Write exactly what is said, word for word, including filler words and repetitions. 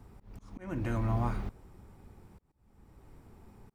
ไม่เหมือนเดิมแล้วอะ